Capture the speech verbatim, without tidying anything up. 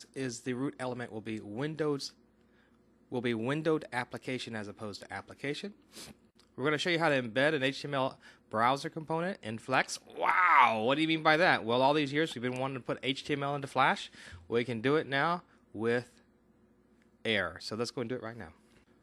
is the root element will be Windows will be windowed application as opposed to application. We're going to show you how to embed an H T M L browser component in Flex. Wow, what do you mean by that? Well, all these years we've been wanting to put H T M L into Flash. We can do it now with Air. So let's go and do it right now.